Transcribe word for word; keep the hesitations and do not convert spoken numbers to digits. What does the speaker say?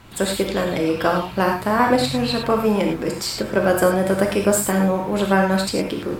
z oświetlanego lata. Myślę, że powinien być doprowadzony do takiego stanu używalności, jaki był